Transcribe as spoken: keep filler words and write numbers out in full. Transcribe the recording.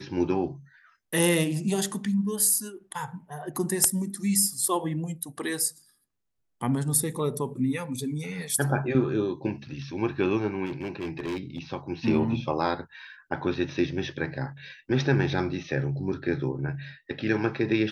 isso mudou. É, e eu acho que o Pingo Doce, pá, acontece muito isso, sobe muito o preço. Pá, mas não sei qual é a tua opinião, mas a minha é esta. Epá, eu, eu, como te disse, o Mercadona não- nunca entrei e só comecei a ouvir Uhum. falar há coisa de seis meses para cá. Mas também já me disseram que o Mercadona, aquilo é uma cadeia